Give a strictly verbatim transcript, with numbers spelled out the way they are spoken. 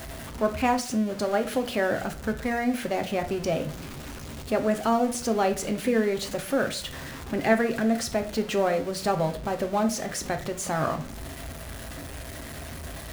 were passed in the delightful care of preparing for that happy day, yet with all its delights inferior to the first, when every unexpected joy was doubled by the once expected sorrow.